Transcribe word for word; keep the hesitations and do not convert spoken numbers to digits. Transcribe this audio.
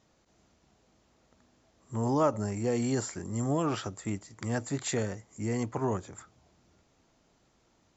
ну ладно я если не можешь ответить не отвечай я не против